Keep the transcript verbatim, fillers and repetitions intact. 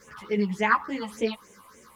in exactly the same